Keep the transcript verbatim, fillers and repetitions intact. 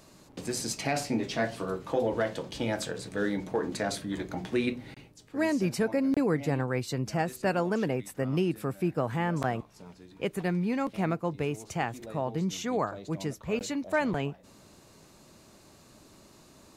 This is testing to check for colorectal cancer. It's a very important test for you to complete. Randy took a newer generation test that eliminates the need for fecal handling. It's an immunochemical-based test called Ensure, which is patient-friendly